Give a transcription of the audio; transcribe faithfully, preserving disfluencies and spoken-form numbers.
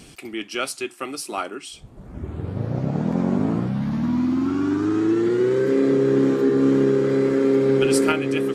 can be adjusted from the sliders. But it's kind of difficult.